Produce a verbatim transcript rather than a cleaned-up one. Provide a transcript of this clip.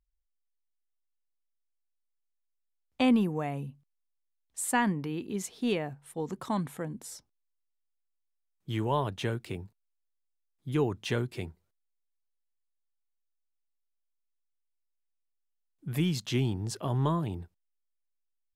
Anyway, Sandy is here for the conference. You are joking. You're joking. These jeans are mine.